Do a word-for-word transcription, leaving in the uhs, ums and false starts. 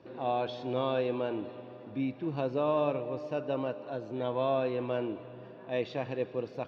آشنای من، بی تو هزار غصه دمت از نوای من. ای شهر پر